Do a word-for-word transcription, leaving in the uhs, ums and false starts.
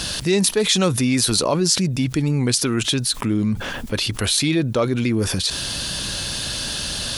The inspection of these was obviously deepening Mister Richard's gloom, but he proceeded doggedly with it.